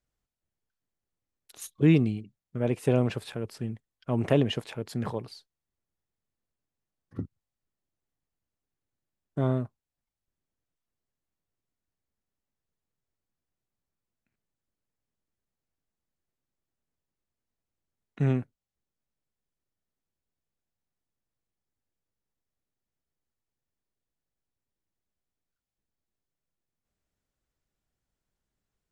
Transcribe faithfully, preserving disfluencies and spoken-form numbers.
صيني؟ بقالي كتير أوي ما شفتش حاجات صيني، او متهيألي ما شفتش حاجات صيني خالص. اه. امم.